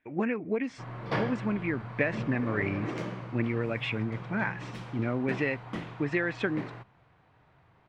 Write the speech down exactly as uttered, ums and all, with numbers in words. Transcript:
What what is what was one of your best memories when you were lecturing a class? You know, was it was there a certain